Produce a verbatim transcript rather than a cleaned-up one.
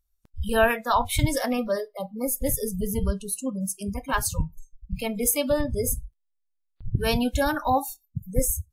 Here the option is enabled, that means this is visible to students in the classroom. You can disable this when you turn off this